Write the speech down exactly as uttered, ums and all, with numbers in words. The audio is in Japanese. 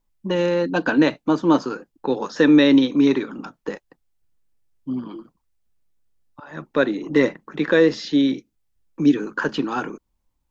で、なんかね、ますますこう鮮明に見えるようになって、うん、やっぱりね、繰り返し見る価値のある